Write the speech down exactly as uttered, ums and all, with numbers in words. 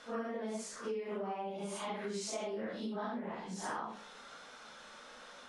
When the mist cleared away, his head grew steadier. He wondered at himself.